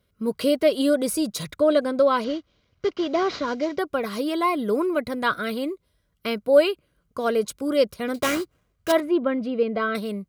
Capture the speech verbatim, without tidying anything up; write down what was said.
मूंखे त इहो ॾिसी झटिको लॻंदो आहे त केॾा शागिर्द पढ़ाईअ लाइ लोन वठंदा आहिनि ऐं पोइ कॉलेज पूरे थियण ताईं कर्ज़ी बणिजी वेंदा आहिनि।